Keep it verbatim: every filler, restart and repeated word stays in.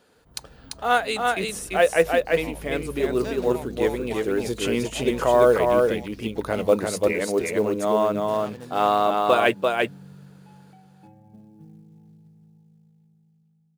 Uh, it's, uh, it's, it's, I, I think I, maybe fans will be a little bit more forgiving if there is a change to the card. I do think people kind of understand what's going on. on. Uh, but I, but I.